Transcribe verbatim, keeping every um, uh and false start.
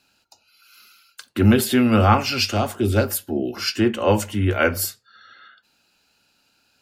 Gemäß dem iranischen Strafgesetzbuch steht auf die als